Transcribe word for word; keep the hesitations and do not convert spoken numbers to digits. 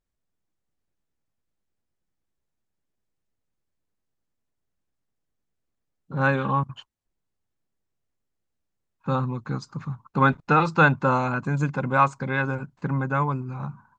ايوه اه. فاهمك يا اسطى، فاهم. طب انت يا اسطى، انت هتنزل تربية عسكرية ده الترم ده ولا